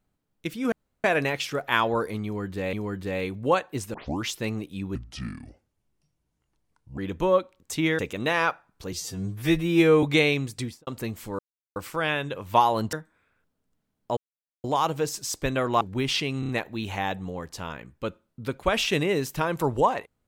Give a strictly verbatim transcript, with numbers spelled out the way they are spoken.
If you had an extra hour in your day, your day, what is the first thing that you would do? Read a book, tear, take a nap, play some video games, do something for a friend, volunteer. A lot of us spend our life wishing that we had more time. But the question is, time for what?